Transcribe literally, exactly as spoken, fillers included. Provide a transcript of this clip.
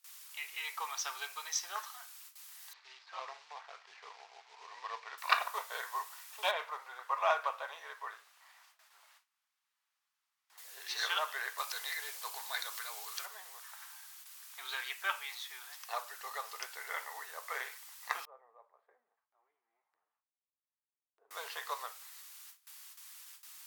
Et, et comment ça, vous en connaissez d'autres? Non, non me rappelle pas. Là, je parlais de Pata Nigre por ahí. Si on appelait Pata Nigre, donc moi il appelait Ultraman. Et vous aviez peur, bien sûr. Hein? Ah, plutôt quand on était jeune, oui, après, ça nous a passé. Mais c'est comme